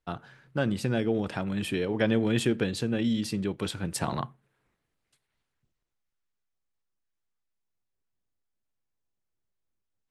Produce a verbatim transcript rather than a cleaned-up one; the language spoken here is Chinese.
啊。那你现在跟我谈文学，我感觉文学本身的意义性就不是很强了。